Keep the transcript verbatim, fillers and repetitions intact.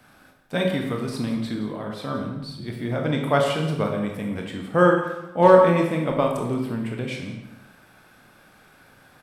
Thank you for listening to our sermons. If you have any questions about anything that you've heard or anything about the Lutheran tradition,